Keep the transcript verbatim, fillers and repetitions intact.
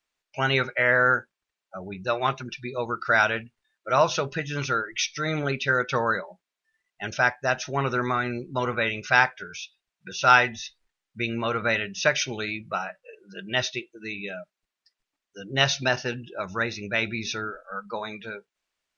plenty of air. Uh, we don't want them to be overcrowded. But also, pigeons are extremely territorial. In fact, that's one of their main motivating factors, besides being motivated sexually by the nesting, the uh, the nest method of raising babies are, are going to